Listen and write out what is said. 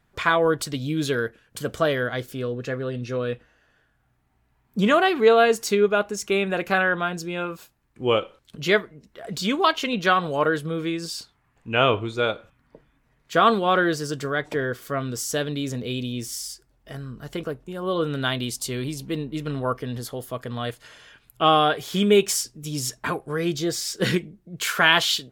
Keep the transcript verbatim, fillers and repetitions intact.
power to the user, to the player, I feel, which I really enjoy. You know what I realized, too, about this game that it kind of reminds me of? What? Do you, ever, do you watch any John Waters movies? No, who's that? John Waters is a director from the seventies and eighties, and I think like you know, a little in the nineties too. He's been he's been working his whole fucking life. Uh, he makes these outrageous trash